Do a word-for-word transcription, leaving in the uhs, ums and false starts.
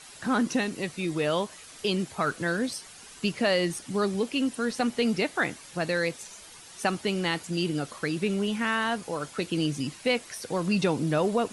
content, if you will, in partners, because we're looking for something different, whether it's something that's meeting a craving we have or a quick and easy fix, or we don't know what